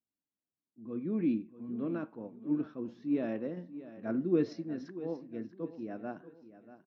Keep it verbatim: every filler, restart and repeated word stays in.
Goiuri-Ondonako ur-jauzia ere galdu ezinezko geltokia da.